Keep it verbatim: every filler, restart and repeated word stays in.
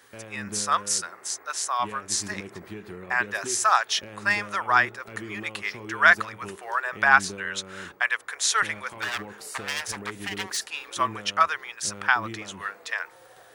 in some sense, a sovereign state, and as such, claim the right of communicating directly with foreign ambassadors and of concerting with them plans and befitting schemes on which other municipalities were intent.